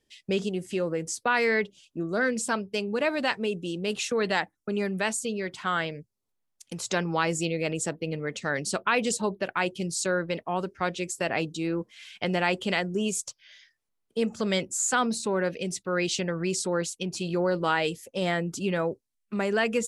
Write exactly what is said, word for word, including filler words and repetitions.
making you feel inspired, you learned something, whatever that may be. Make sure that when you're investing your time, it's done wisely and you're getting something in return. So I just hope that I can serve in all the projects that I do, and that I can at least implement some sort of inspiration or resource into your life. And, you know, my legacy